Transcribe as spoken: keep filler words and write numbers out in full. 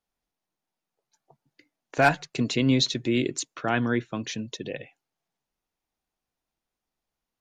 That continues to be its primary function today.